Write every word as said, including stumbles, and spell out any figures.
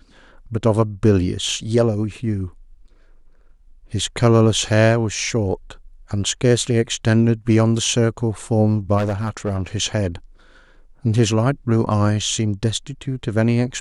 but of a bilious yellow hue. His colourless hair was short, and scarcely extended beyond the circle formed by the hat round his head, and his light blue eyes seemed destitute of any expression.